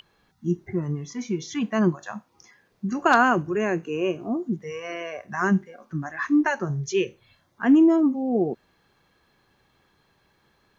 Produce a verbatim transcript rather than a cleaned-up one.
이 표현을 쓰실 수 있다는 거죠. 누가 무례하게 어? 내, 나한테 어떤 말을 한다든지 아니면 뭐